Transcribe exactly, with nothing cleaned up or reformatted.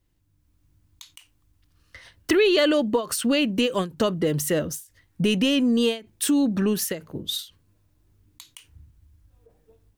Three yellow box wey dey on top themselves dey dey near two blue circles.